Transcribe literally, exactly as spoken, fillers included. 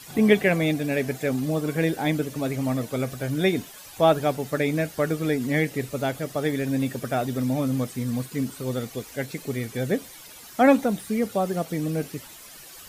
திங்கட்கிழமை இன்று நடைபெற்ற மோதல்களில் ஐம்பதுக்கும் அதிகமானோர் கொல்லப்பட்ட நிலையில் பாதுகாப்பு படையினர் படுகொலை நிகழ்த்தியிருப்பதாக பதவியிலிருந்து நீக்கப்பட்ட அதிபர் முகமது மோர்சியின் முஸ்லிம் சகோதரத்துவ கட்சி கூறியிருக்கிறது. ஆனால் தம் சுய பாதுகாப்பை முன்னிறுத்தி